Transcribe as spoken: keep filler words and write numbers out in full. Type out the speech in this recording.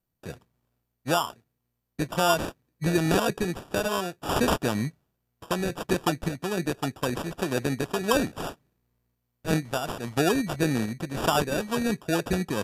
God, because the American federal system permits different people in different places to live in different ways, and thus avoids the need to decide every important